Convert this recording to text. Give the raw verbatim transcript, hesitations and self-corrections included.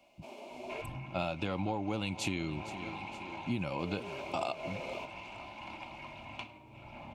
Uh, they're more willing to, you know, the, uh,